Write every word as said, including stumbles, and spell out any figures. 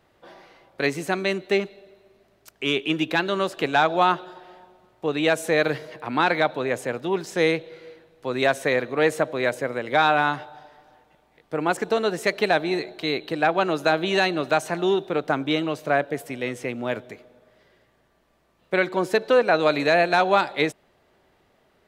precisamente eh, indicándonos que el agua podía ser amarga, podía ser dulce, podía ser gruesa, podía ser delgada, pero más que todo nos decía que, la vida, que, que el agua nos da vida y nos da salud, pero también nos trae pestilencia y muerte. Pero el concepto de la dualidad del agua es